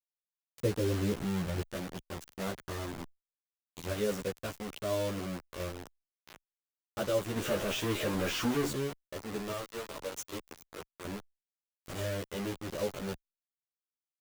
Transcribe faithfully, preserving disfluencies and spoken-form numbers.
schlechter Noten, weil ich dann nicht ganz klar kam. Ich war eher so der Klassenclown und äh, hatte auf jeden Fall ein paar Schwierigkeiten in der Schule so, auf dem Gymnasium, aber es lebt jetzt drin. Er erinnert mich auch an eine